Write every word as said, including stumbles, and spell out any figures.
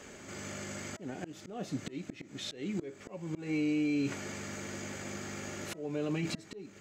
You know, and it's nice and deep, as you can see. We're probably four millimeters deep.